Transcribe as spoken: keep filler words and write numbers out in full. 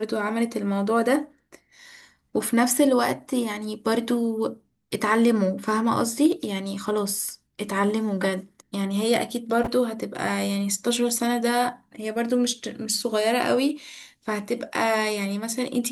برضو عملت الموضوع ده، وفي نفس الوقت يعني برضو اتعلموا. فاهمة قصدي؟ يعني خلاص اتعلموا بجد. يعني هي اكيد برضو هتبقى يعني ستاشر سنة، ده هي برضو مش مش صغيرة قوي. فهتبقى يعني مثلا انتي